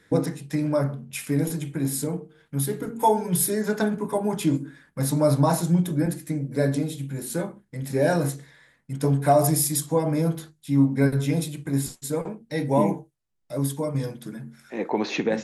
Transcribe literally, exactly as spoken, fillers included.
outra que tem uma diferença de pressão. Não sei por qual, não sei exatamente por qual motivo, mas são umas massas muito grandes que tem gradiente de pressão entre elas, então causa esse escoamento, que o gradiente de pressão é Sim. igual ao escoamento, né? É como se estivesse